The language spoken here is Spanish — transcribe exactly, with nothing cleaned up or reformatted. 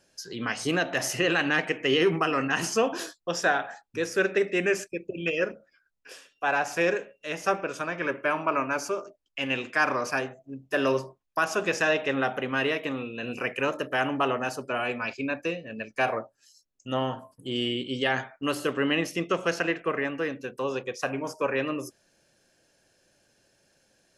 imagínate así de la nada que te llegue un balonazo, o sea, qué suerte tienes que tener para ser esa persona que le pega un balonazo en el carro. O sea, te lo paso que sea de que en la primaria, que en el recreo te pegan un balonazo, pero imagínate en el carro. No, y, y ya, nuestro primer instinto fue salir corriendo y entre todos de que salimos corriendo nos